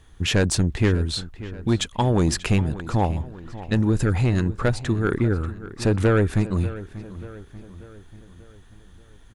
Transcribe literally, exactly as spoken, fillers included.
shed some tears, which always came at call, and with her hand pressed to her ear, said very faintly,